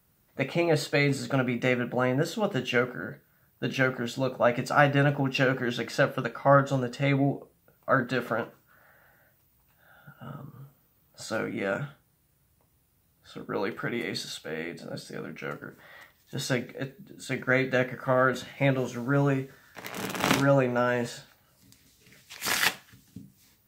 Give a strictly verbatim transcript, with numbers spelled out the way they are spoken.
The King of Spades is going to be David Blaine. This is what the Joker, the Jokers look like. It's identical Jokers, except for the cards on the table are different. Um, so, yeah. It's a really pretty Ace of Spades, and that's the other Joker. Just a, it's a great deck of cards. Handles really, really nice.